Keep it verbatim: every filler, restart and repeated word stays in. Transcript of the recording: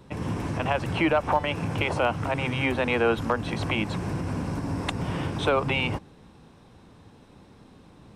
and has it queued up for me in case uh, I need to use any of those emergency speeds. So the